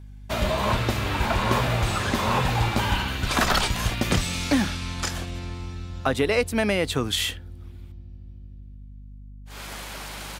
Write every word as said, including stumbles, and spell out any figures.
Acele etmemeye çalış.